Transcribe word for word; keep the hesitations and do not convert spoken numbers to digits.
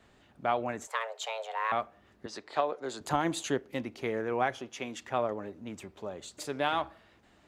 about when it's time to change it out. There's a color, there's a time strip indicator that will actually change color when it needs replaced. So now